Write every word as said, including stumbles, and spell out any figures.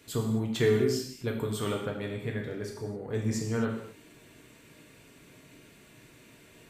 son muy chéveres, y la consola también en general es como el diseño de la